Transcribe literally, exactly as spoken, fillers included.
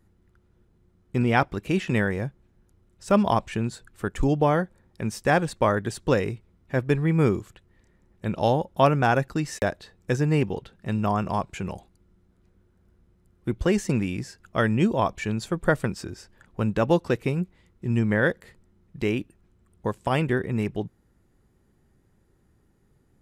In the application area, some options for toolbar and status bar display have been removed, and all automatically set as enabled and non-optional. Replacing these are new options for preferences when double-clicking in numeric, date, or Finder enabled.